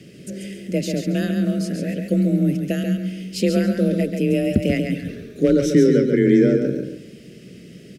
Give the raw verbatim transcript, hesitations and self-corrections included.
de ayornarnos, a ver cómo están llevando la actividad de este año. ¿Cuál ha sido la prioridad